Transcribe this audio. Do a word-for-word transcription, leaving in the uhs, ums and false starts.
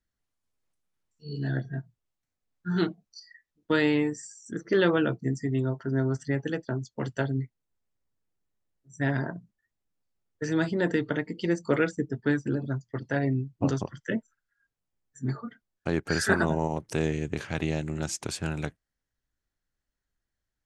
Sí, la verdad. Ujú. Pues es que luego lo pienso y digo, pues me gustaría teletransportarme. O sea, pues imagínate, ¿para qué quieres correr si te puedes teletransportar en dos por tres? Es mejor. Oye, pero eso no te dejaría en una situación en la